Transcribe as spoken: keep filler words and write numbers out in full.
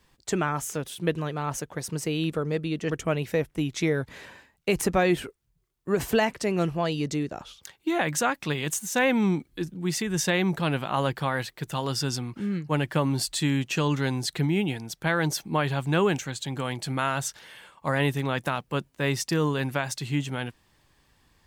to Mass at midnight Mass at Christmas Eve, or maybe you do it for twenty-fifth each year. It's about reflecting on why you do that. Yeah, exactly. It's the same, we see the same kind of a la carte Catholicism mm. when it comes to children's communions. Parents might have no interest in going to Mass or anything like that, but they still invest a huge amount of